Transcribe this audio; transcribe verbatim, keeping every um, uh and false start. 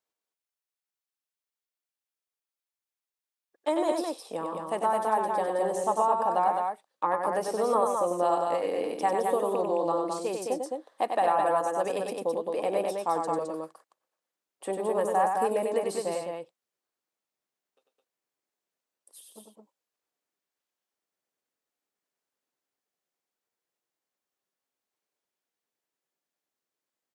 Emek ya, fedakarlık yani hani sabaha kadar arkadaşının aslında e, kendi sorumluluğu olan bir şey için hep beraber aslında bir ekip olup bir emek harcamak. Çünkü bu mesela kıymetli bir şey.